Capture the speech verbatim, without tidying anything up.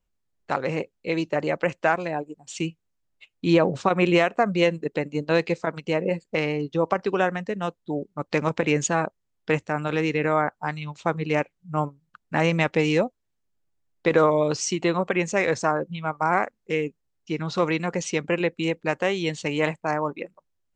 Tal vez evitaría prestarle a alguien así. Y a un familiar también, dependiendo de qué familiar es. Eh, yo particularmente no, tu, no tengo experiencia prestándole dinero a, a ningún familiar, no, nadie me ha pedido, pero sí tengo experiencia, o sea, mi mamá eh, tiene un sobrino que siempre le pide plata y enseguida le está devolviendo.